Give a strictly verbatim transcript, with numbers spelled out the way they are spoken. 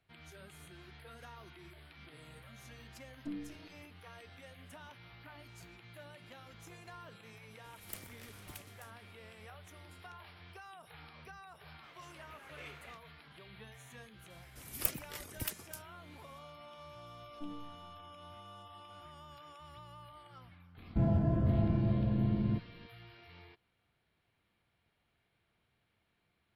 这四个道理，别让时间轻易改变它，还记得要去哪里呀？雨好大也要出发 ，Go Go， 不要回头，永远选择你要的生活。